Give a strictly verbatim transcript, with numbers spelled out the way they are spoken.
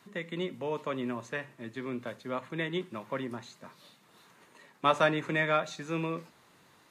的にボートに乗せ、自分たちは船に残りました。まさに船が沈む